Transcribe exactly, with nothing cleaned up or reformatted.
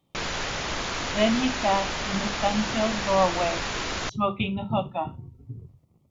Then he sat in the sun-filled doorway, smoking the hookah.